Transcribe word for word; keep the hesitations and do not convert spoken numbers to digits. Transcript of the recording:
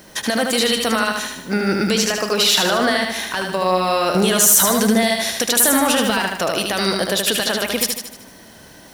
Nawet jeżeli to ma być dla kogoś szalone albo nierozsądne, to czasem może warto i tam też przytaczam takie